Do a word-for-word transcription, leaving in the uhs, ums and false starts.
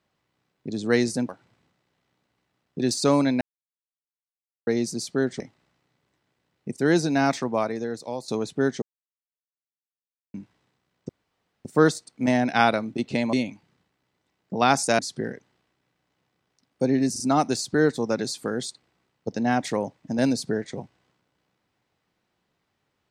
It is raised in power. It is sown and raised as spiritually. If there is a natural body, there is also a spiritual body. The first man, Adam, became a being. The last Adam, spirit. But it is not the spiritual that is first, but the natural, and then the spiritual.